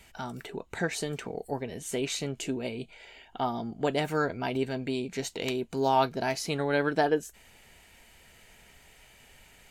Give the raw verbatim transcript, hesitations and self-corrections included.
um, to a person, to an organization, to a um, whatever. It might even be just a blog that I've seen or whatever. That is